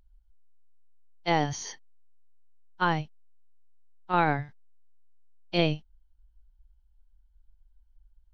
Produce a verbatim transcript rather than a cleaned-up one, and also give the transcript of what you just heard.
S I R A